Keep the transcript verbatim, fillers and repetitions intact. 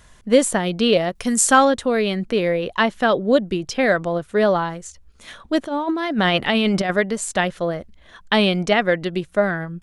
This idea, consolatory in theory, I felt would be terrible if realized. With all my might I endeavored to stifle it. I endeavored to be firm.